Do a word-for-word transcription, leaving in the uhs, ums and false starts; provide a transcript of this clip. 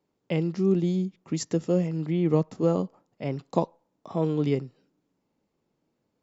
Andrew Lee Christopher Henry Rothwell and Kok Heng Leun